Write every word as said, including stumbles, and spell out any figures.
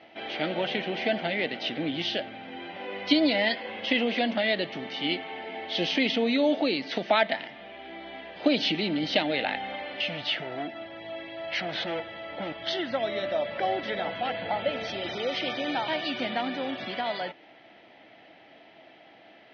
全国税收宣传月的启动仪式。今年税收宣传月的主题是税收优惠促发展，惠企利民向未来，需求收缩，为制造业的高质量发展。为企业节约税金呢，在意见当中提到了。